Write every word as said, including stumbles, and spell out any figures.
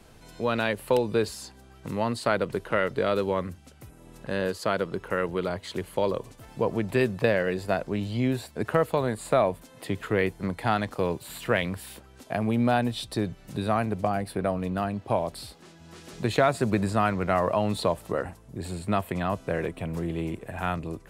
when I fold this on one side of the curve, the other one uh, side of the curve will actually follow. What we did there is that we used the curve folding itself to create the mechanical strength, and we managed to design the bikes with only nine parts. The chassis we designed with our own software. This is nothing out there that can really handle